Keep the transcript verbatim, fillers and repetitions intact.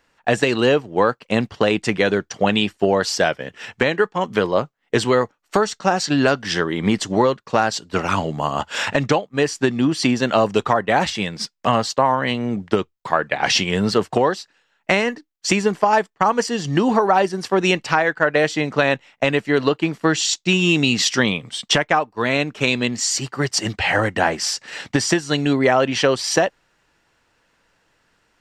as they live, work, and play together twenty-four seven. Vanderpump Villa is where first-class luxury meets world-class drama. And don't miss the new season of The Kardashians, uh, starring the Kardashians, of course. And Season five promises new horizons for the entire Kardashian clan. And if you're looking for steamy streams, check out Grand Cayman Secrets in Paradise, the sizzling new reality show set